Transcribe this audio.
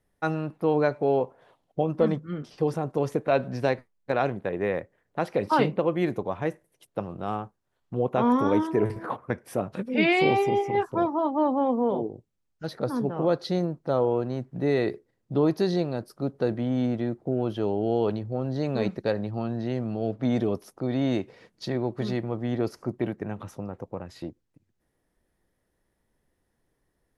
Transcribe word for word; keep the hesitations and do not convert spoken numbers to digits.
産党がこう、本当にうんうん。共産党をしてた時代からあるみたいで、確かにはい。チンタオビールとか入ってきたもんな。毛沢東が生きてるあ頃にさ。あ、へそうそうそうえ、ほうそう。ほうほうほうほう。そう確かそこはなんだ。チンタオにで、ドイツ人が作ったビール工場を日本人がうん、行ってから日本人もビールを作り、中国うん。人もビールを作ってるってなんかそんなとこらしい。